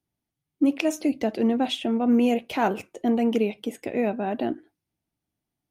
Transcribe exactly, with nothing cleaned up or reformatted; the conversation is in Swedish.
Niklas tyckte att universum var mer kallt än den grekiska övärlden.